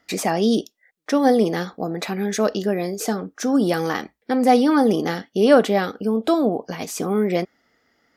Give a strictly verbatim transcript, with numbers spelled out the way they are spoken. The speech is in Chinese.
是小易。中文里呢，我们常常说一个人像猪一样懒，那么在英文里呢，也有这样用动物来形容人。